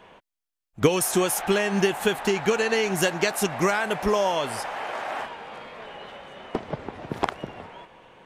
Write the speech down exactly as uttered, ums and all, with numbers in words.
Goes to a splendid fifty, good innings, and gets a grand applause.